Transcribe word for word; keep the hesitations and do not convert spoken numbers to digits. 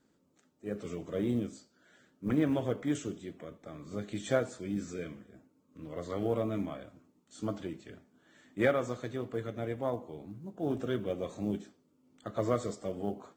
Я теж українець. Мені много пишуть, типа, там, захищати свої землі. Ну, розговору немає. Смотрите. Я раз захотел поехать на рыбалку, ну, полить рыбы, отдохнуть. Оказался ставок